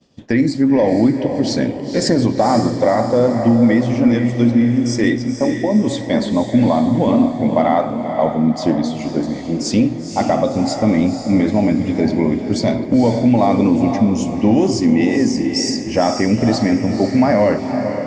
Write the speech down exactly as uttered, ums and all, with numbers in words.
três vírgula oito por cento. Esse resultado trata do mês de janeiro de dois mil e vinte e seis. Então, quando se pensa no acumulado do ano, comparado ao volume de serviços de dois mil e vinte e cinco, acaba tendo-se também o mesmo aumento de três vírgula oito por cento. O acumulado nos últimos doze meses já tem um crescimento um pouco maior,